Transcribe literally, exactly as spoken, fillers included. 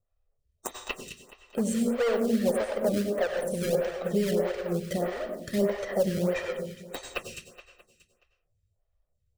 Eizooba riija rikuba ritandikire kurenga omu itara kandi tihariyo njura.